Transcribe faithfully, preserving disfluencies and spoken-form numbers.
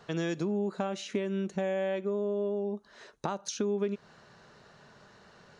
Ducha Świętego patrzył w